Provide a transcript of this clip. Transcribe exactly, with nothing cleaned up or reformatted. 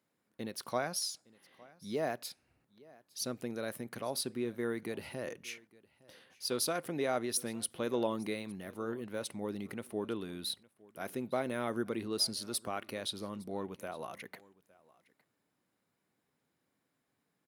in its class, yet something that I think could also be a very good hedge. So aside from the obvious things, play the long game, never invest more than you can afford to lose. I think by now everybody who listens to this podcast is on board with that logic.